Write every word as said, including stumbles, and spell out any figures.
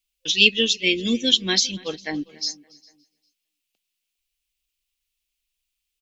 Los libros de nudos más importantes.